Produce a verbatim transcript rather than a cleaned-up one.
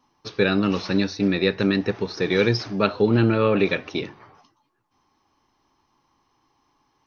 prosperando en los años inmediatamente posteriores bajo una nueva oligarquía.